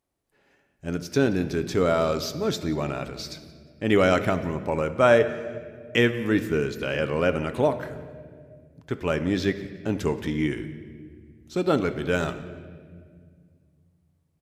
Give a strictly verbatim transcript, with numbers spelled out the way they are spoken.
And it's turned into two hours, mostly one artist. Anyway, I come from Apollo Bay every Thursday at eleven o'clock to play music and talk to you. So don't let me down.